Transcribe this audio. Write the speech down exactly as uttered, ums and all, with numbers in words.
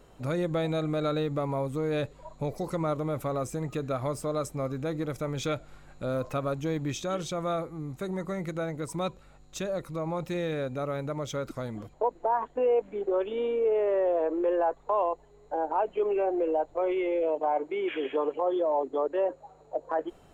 های بین المللی به موضوع حقوق مردم فلسطین که ده ها سال است نادیده گرفته میشه توجه بیشتر شود. فکر میکنین که در این قسمت چه اقداماتی در آینده ما شاهد خواهیم بود؟ خب بحث بیداری ملت ها از جمله ملت های غربی به جانهای آزاده پدید